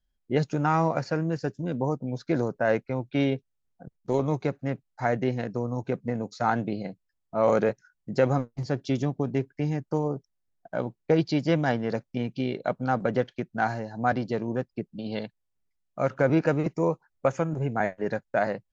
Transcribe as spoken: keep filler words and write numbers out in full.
यह चुनाव असल में सच में बहुत मुश्किल होता है, क्योंकि दोनों के अपने फायदे हैं, दोनों के अपने नुकसान भी हैं। और जब हम इन सब चीजों को देखते हैं तो अ, कई चीजें मायने रखती हैं कि अपना बजट कितना है, हमारी जरूरत कितनी है। और कभी कभी तो पसंद भी मायने रखता है।